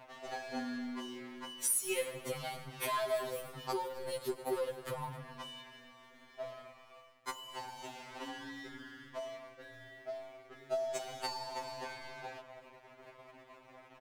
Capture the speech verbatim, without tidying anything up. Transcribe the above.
Siente en cada rincón de tu cuerpo.